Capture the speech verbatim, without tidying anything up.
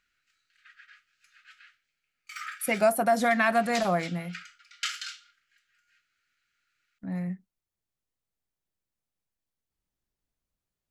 Você gosta da jornada do herói, né? É.